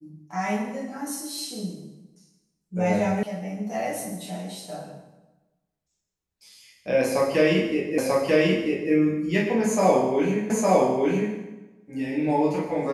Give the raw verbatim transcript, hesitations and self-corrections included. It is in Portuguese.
Ainda não assisti, mas já vi que é bem interessante a história. É, só que aí, só que aí eu ia começar hoje, começar hoje, e aí numa outra conversa